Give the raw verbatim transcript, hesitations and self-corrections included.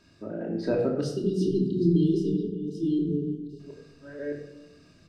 نسافر. بس